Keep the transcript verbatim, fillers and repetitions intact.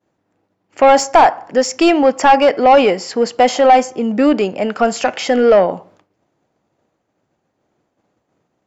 For a start, the scheme will target lawyers who specialize in building and construction law.